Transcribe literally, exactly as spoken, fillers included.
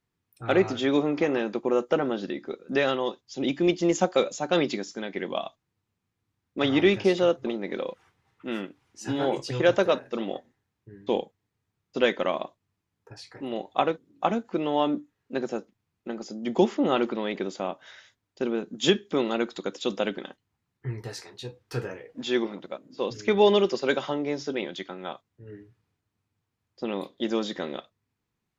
歩いてああ、じゅうごふん圏内のところだったらマジで行く。で、あの、その行く道に坂、坂道が少なければ、まあ、ああ、緩い傾確かに。斜だったらいいんだけど、うん。坂道もう、平たか多かったら、ったらもう、うん、そう、辛いから、確かに。もう、歩、歩くのは、なんかさ、なんかさ、ごふん歩くのはいいけどさ、例えばじゅっぷん歩くとかってちょっとだるくない？うん、確かに、ちょっとだるじゅうごふんとか。そう、い。スケボー乗るとそれが半減するんよ、時間が。うん、うん。その移動時間が。